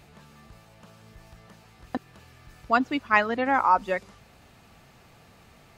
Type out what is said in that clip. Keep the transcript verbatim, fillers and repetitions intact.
Once we've highlighted our object,